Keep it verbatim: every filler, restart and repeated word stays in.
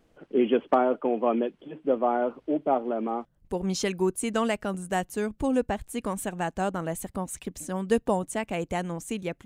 Et j'espère qu'on va mettre plus de verre au Parlement. Pour Michel Gauthier, dont la candidature pour le Parti conservateur dans la circonscription de Pontiac a été annoncée il y a plus